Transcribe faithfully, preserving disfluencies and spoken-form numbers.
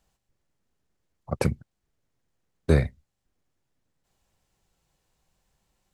같은, 네.